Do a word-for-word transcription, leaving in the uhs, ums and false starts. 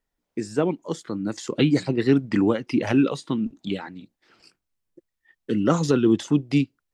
الزمن اصلا نفسه اي حاجه غير دلوقتي، هل اصلا يعني اللحظه اللي بتفوت دي